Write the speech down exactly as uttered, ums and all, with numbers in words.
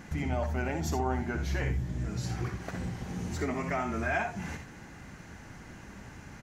female fitting, so we're in good shape. It's going to hook onto that.